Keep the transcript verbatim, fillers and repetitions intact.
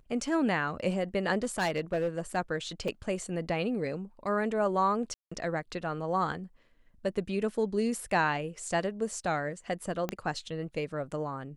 Until now, it had been undecided whether the supper should take place in the dining room or under a long tent erected on the lawn, but the beautiful blue sky, studded with stars, had settled the question in favor of the lawn.